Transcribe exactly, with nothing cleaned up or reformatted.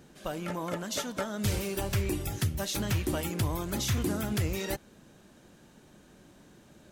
پیمانه شده میروی تشنه پیمانه شده میروی